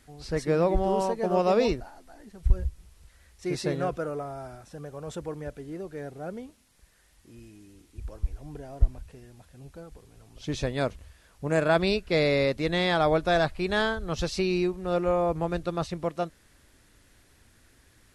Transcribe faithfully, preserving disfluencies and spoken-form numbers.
Se quedó como, se quedó como David. Como tata y se fue. Sí, sí, sí no, pero la, se me conoce por mi apellido, que es Rami, y, y por mi nombre ahora más que más que nunca, por mi nombre. Sí, señor. Un Rami que tiene a la vuelta de la esquina, no sé si uno de los momentos más importantes